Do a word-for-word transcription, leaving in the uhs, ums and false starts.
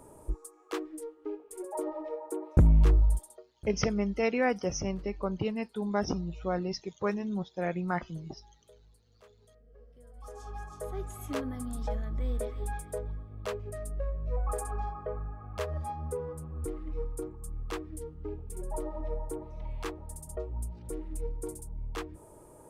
El cementerio adyacente contiene tumbas inusuales que pueden mostrar imágenes.